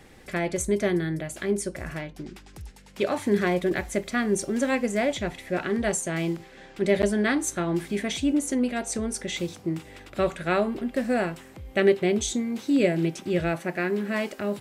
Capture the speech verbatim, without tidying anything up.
des Miteinanders Einzug erhalten. Die Offenheit und Akzeptanz unserer Gesellschaft für Anderssein und der Resonanzraum für die verschiedensten Migrationsgeschichten braucht Raum und Gehör, damit Menschen hier mit ihrer Vergangenheit auch